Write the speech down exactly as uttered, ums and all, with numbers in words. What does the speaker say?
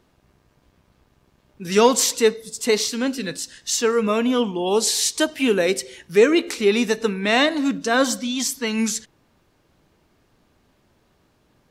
The Old Testament, in its ceremonial laws, stipulate very clearly that the man who does these things